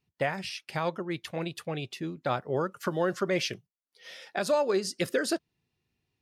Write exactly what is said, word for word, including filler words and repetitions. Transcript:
dash calgary twenty twenty-two dot org for more information. As always, if there's a